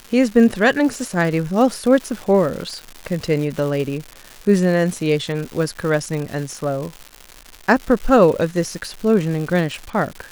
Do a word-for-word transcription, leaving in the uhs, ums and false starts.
He has been threatening society with all sorts of horrors, continued the lady, whose enunciation was caressing and slow. Apropos of this explosion in Greenwich Park,